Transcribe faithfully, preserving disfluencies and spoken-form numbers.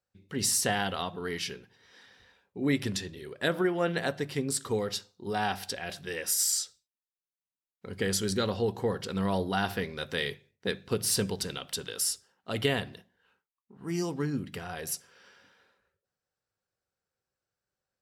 pretty sad operation. We continue. Everyone at the king's court laughed at this. Okay, so he's got a whole court, and they're all laughing that they, they put Simpleton up to this. Again, real rude, guys.